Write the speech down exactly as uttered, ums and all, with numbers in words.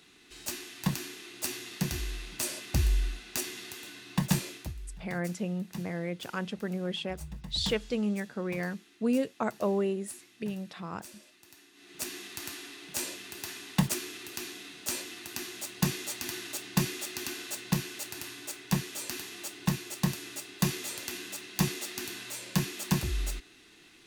Parenting, marriage, entrepreneurship, shifting in your career. We are always being taught.